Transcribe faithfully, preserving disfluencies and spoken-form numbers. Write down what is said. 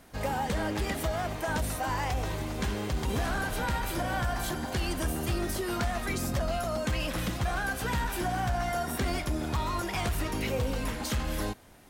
Gotta give up the fight. Love, love, love should be the theme to every story. Love, love, love written on every page.